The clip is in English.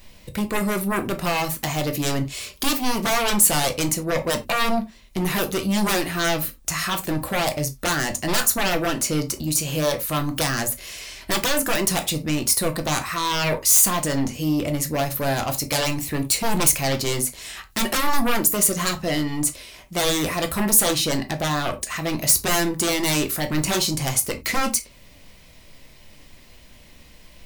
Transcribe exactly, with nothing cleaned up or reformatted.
the people who have walked the path ahead of you, and give you their insight into what went on in the hope that you won't have to have them quite as bad. And that's what I wanted you to hear from Gaz. Now, Gaz got in touch with me to talk about how saddened he and his wife were after going through two miscarriages, and only once this had happened, they had a conversation about having a sperm D N A fragmentation test that could